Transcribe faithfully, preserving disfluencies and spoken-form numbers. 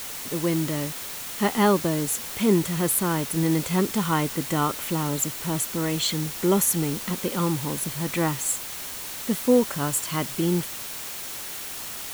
at the window, her elbows pinned to her sides in an attempt to hide the dark flowers of perspiration blossoming at the armholes of her dress. The forecast had been